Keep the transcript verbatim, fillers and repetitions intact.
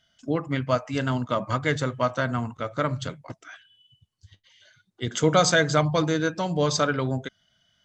Support मिल पाती है, ना उनका भाग्य चल पाता है, ना उनका कर्म चल पाता है। एक छोटा सा एग्जांपल दे देता हूँ बहुत सारे लोगों के